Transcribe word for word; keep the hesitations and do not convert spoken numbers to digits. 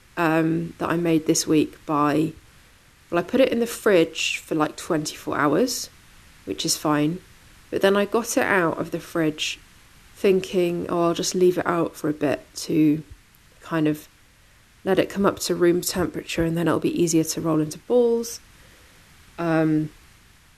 um, that I made this week by, well, I put it in the fridge for like twenty-four hours, which is fine. But then I got it out of the fridge thinking, oh, I'll just leave it out for a bit to kind of let it come up to room temperature, and then it'll be easier to roll into balls. Um,